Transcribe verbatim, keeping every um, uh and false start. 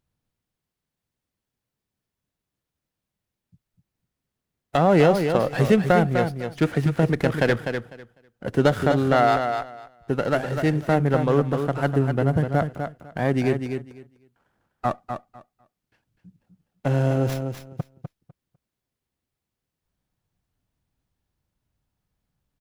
اه يا اسطى، حسين فهمي يا اسطى، شوف حسين فهمي كان خارب. تدخل تد... لا، حسين فهمي لما يقول تدخل حد من بناتك، لا عادي جدا. آه، آه، آه،